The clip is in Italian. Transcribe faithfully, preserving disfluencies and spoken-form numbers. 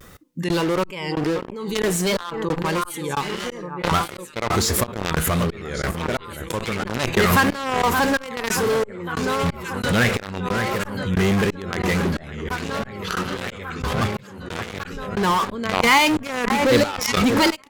della loro gang, non viene svelato quale sia. Ma però queste foto non le fanno vedere, le foto non è che le fanno, fanno vedere solo una. Non è che erano, non è che erano membri di una gang. No, una gang di quelle, di quelle